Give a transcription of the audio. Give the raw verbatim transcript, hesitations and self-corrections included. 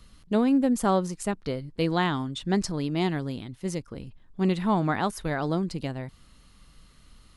Knowing themselves accepted, they lounge, mentally, mannerly, and physically, when at home or elsewhere alone together.